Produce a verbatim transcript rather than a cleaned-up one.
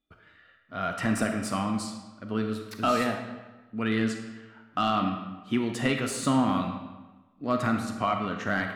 uh, ten second songs, I believe is, is oh, yeah. what he is. Um, he will take a song, a lot of times it's a popular track,